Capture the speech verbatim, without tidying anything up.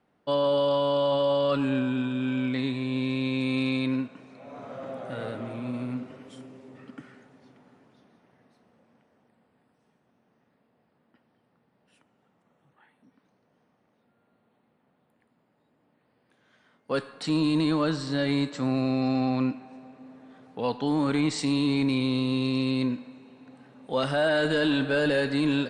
الضالين آمين. والتين والزيتون وطور سينين وهذا البلد